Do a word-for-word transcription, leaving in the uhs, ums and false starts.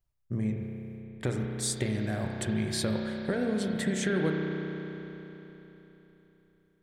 I mean, it doesn't stand out to me, so I really wasn't too sure what